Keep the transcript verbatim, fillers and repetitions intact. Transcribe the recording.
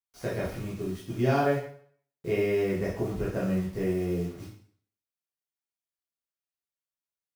sta che ha finito di studiare ed è completamente